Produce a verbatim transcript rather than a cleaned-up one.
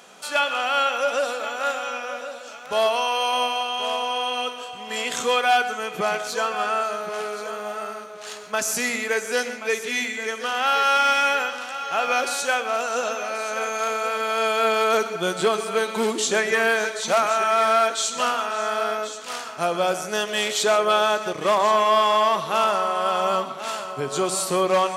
باد میخورد به پرچمم، مسیر زندگی من عوض شود، به جز به گوشه چشمم عوض نمی شود راهم، به جز تو را